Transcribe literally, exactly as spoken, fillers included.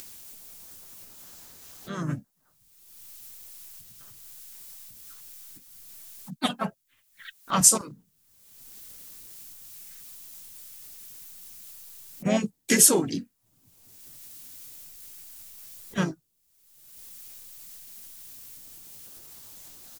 うん。あ、そう。モンテソーリ。うん。